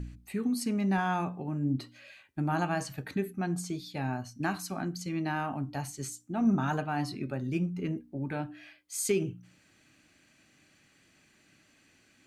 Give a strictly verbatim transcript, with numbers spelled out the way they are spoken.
Führungsseminar und normalerweise verknüpft man sich ja nach so einem Seminar und das ist normalerweise über LinkedIn oder Xing.